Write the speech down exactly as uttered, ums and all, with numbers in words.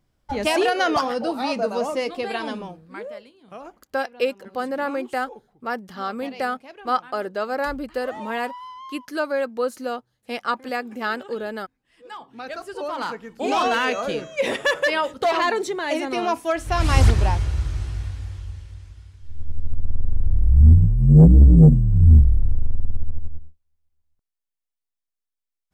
Quebra na mão, eu duvido você quebrar na mão. फक्त एक पंदरा मिनटां वा धा मिनटां वा अर्दवरां भितर म्हळ्यार कितलो वेळ बसलो हें आपल्याक ध्यान उरना. Não, eu preciso falar. O Monark. Torraram demais. Ele tem uma força a mais no braço.